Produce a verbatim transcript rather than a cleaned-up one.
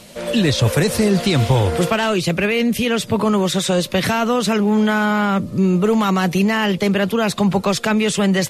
Les ofrece el tiempo. Pues para hoy se prevén cielos poco nubosos o despejados, alguna bruma matinal, temperaturas con pocos cambios o en descenso.